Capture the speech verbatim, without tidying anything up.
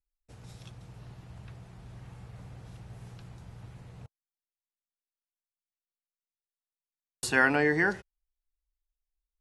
Sarah know you're here?